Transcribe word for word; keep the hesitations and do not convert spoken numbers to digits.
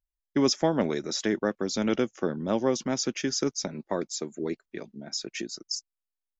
He was formerly the state representative for Melrose, Massachusetts and parts of Wakefield, Massachusetts.